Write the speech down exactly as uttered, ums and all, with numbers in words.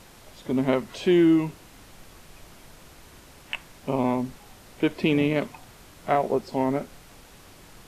It's going to have two um, fifteen amp outlets on it.